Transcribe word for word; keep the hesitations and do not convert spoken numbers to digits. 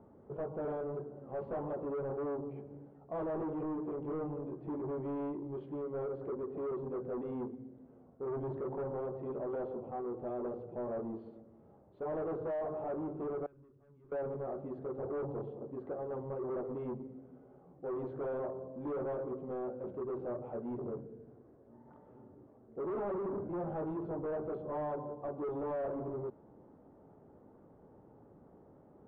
Författaren har samlat i denna bok. Alla lägger ut en grund till hur vi muslimer ska bete oss i detta liv och hur vi ska komma till Allah subhanahu wa ta'alas paradis. Så alla dessa hadither är väldigt angelägna att vi ska ta åt oss, att vi ska anamma i vårt liv och vi ska leva ut med efter dessa hadither. Och det är en hadith som berättas av Abdullah ibn